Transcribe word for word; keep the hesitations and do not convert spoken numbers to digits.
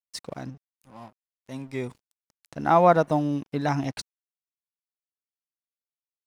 Kuan. Oo, thank you. Tanawa ra tong ilahang ex